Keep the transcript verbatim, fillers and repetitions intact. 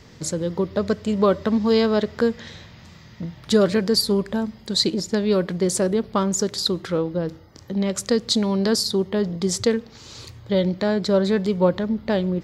ਸਕਦੇ ਹੋ। ਗੋਟਾ ਪੱਤੀ ਬੋਟਮ ਹੋਇਆ ਵਰਕ, ਜਾਰਜਟ ਦਾ ਸੂਟ ਆ, ਤੁਸੀਂ ਇਸ ਦਾ ਵੀ ਆਰਡਰ ਦੇ ਸਕਦੇ ਹੋ। ਪੰਜ ਸੌ 'ਚ ਸੂਟ ਰਹੂਗਾ। ਨੈਕਸਟ ਚਨੂਨ ਦਾ ਸੂਟ ਆ, ਡਿਜੀਟਲ ਪ੍ਰਿੰਟ ਆ, ਜਾਰਜਟ ਦੀ ਬੋਟਮ ਢਾਈ ਮੀਟਰ